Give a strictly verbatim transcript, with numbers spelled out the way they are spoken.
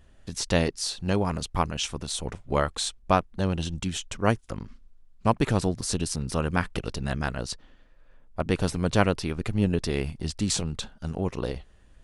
It states, no one is punished for this sort of works, but no one is induced to write them, not because all the citizens are immaculate in their manners, but because the majority of the community is decent and orderly.